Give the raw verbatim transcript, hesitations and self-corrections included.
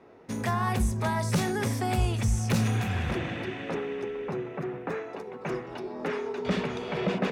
Got splashed in the face.